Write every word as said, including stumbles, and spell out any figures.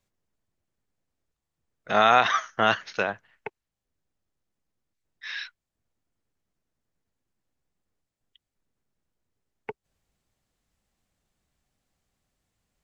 Ah, ah, tá.